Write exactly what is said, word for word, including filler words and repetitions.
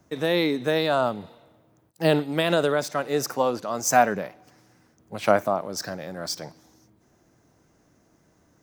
They, they, um, and Manna, the restaurant, is closed on Saturday, which I thought was kind of interesting.